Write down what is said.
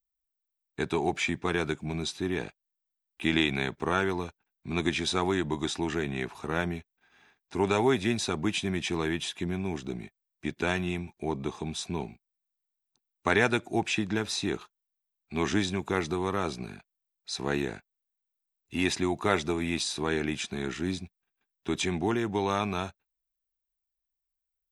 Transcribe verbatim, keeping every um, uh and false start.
Это общий порядок монастыря, келейное правило, многочасовые богослужения в храме, трудовой день с обычными человеческими нуждами, питанием, отдыхом, сном. Порядок общий для всех, но жизнь у каждого разная, своя. И если у каждого есть своя личная жизнь, то тем более была она